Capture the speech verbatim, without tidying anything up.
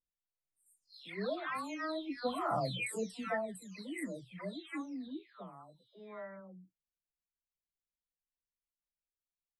Your online job, if you guys are doing this, what is my new job? And